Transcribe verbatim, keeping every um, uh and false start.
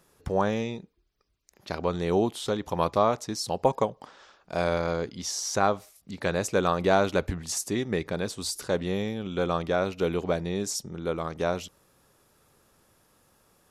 Point, Carbone Léo, tout ça, les promoteurs, tu sais, ils sont pas cons. Euh, ils savent, ils connaissent le langage de la publicité, mais ils connaissent aussi très bien le langage de l'urbanisme, le langage